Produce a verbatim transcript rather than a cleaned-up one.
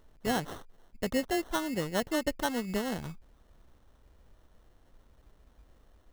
Yes, but if they found her, what will become of Dora?